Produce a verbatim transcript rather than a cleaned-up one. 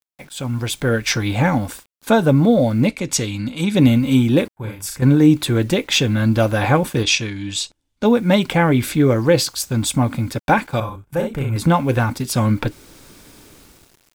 effects on respiratory health. Furthermore, nicotine, even in e-liquids, can lead to addiction and other health issues. Though it may carry fewer risks than smoking tobacco, vaping is not without its own potential.